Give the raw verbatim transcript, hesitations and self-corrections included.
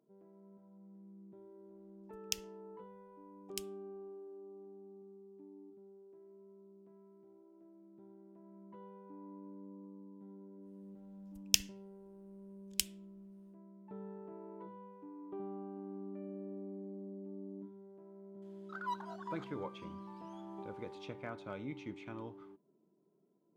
Thank you for watching. Don't forget to check out our YouTube channel